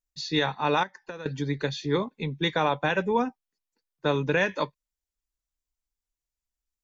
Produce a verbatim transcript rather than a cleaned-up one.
referència a l'acte d'adjudicació implica la pèrdua del dret o